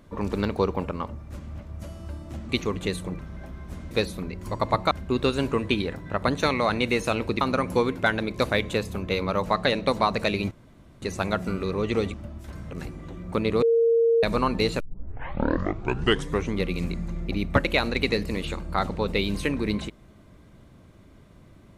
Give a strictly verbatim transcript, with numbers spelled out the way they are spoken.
ఉంటుందని కోరుకుంటున్నాం. చోటు చేసుకుంటూ పేస్తుంది. ఒక పక్క టూ థౌజండ్ ట్వంటీ ఇయర్ ప్రపంచంలో అన్ని దేశాలను కుది అందరం కోవిడ్ పాండమిక్తో ఫైట్ చేస్తుంటే మరో పక్క ఎంతో బాధ కలిగించే సంఘటనలు రోజు రోజు ఉన్నాయి. కొన్ని రోజులు లెబనాన్ దేశ పెద్ద ఎక్స్ప్లోషన్ జరిగింది. ఇది ఇప్పటికే అందరికీ తెలిసిన విషయం. కాకపోతే ఇన్సిడెంట్ గురించి